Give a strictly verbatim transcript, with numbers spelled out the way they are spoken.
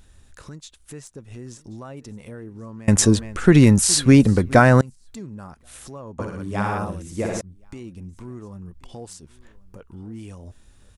clenched fist of his, light and airy romances, pretty and sweet and beguiling, do not flow, but reality, yes, big and brutal and repulsive, but real.